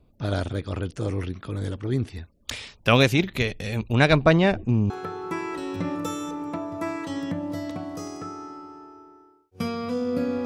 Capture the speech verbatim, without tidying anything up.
para recorrer todos los rincones de la provincia. Tengo que decir que eh, una campaña... Mmm...